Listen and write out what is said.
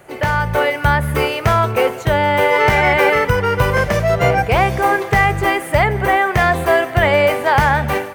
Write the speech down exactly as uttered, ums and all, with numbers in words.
Dato il massimo che c'è, perché con te c'è sempre una sorpresa.